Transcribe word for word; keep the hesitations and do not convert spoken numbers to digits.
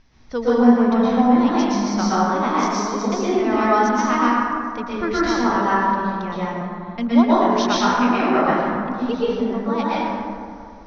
So when they were trying to solve this, and there was a pack, they burst out laughing again, and one of them shot an arrow at him and hit him in the leg.